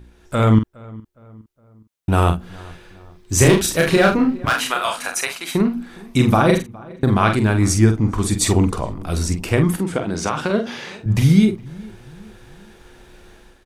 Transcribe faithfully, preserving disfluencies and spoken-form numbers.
ähm, na, selbsterklärten, manchmal auch tatsächlichen, im weit marginalisierten Position kommen. Also sie kämpfen für eine Sache, die